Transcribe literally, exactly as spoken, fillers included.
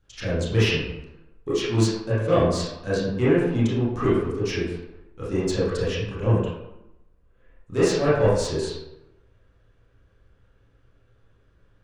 transmission, which was advanced as an irrefutable proof of the truth of the interpretation predominant. This hypothesis